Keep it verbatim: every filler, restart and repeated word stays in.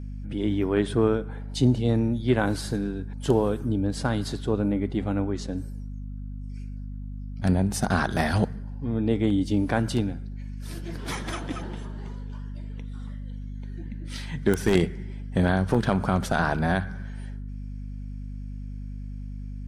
别以为说今天依然是做你们上一次做的那个地方的卫生。อันนั้นสะอาดแล้ว嗯，那个已经干净了。ดูสิเห็นไหมพวกทำความสะอาดนะ